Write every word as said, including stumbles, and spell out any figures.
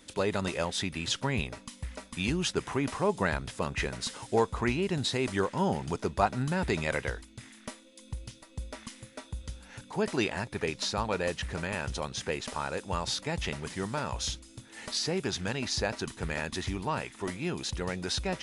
displayed on the L C D screen. Use the pre-programmed functions or create and save your own with the button mapping editor. Quickly activate Solid Edge commands on SpacePilot while sketching with your mouse. Save as many sets of commands as you like for use during the sketch.